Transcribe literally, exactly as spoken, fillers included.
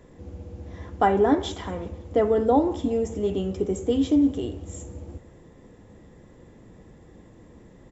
By lunchtime, there were long queues leading to the station gates.